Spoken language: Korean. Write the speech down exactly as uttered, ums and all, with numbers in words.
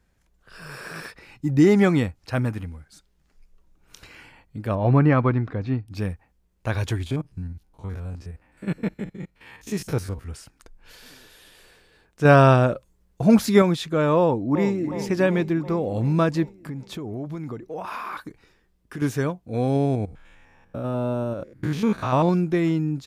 이 네 명의 자매들이 모였어. 그러니까 어머니 아버님까지 이제 다 가족이죠. 음, 거기다가 이제 시스터스가 불렀습니다. 자, 홍수경 씨가요. 우리 어, 세 자매들도 엄마 집 근처 오 분 거리. 와, 그러세요? 오, 어, 요즘 가운데인